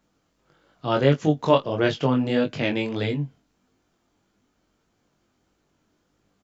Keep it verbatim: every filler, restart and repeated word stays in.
Are there food courts or restaurants near Canning Lane